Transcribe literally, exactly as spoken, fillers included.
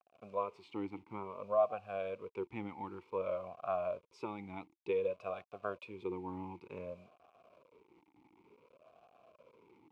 and lots of stories that have come out on Robinhood with their payment order flow, uh, selling that data to like the Virtus of the world and